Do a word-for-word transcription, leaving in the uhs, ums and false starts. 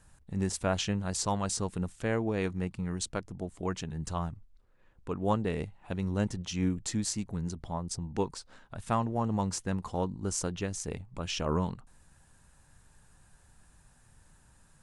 In this fashion, I saw myself in a fair way of making a respectable fortune in time. But one day, having lent a Jew two sequins upon some books, I found one amongst them called Le Sagesse by Charron.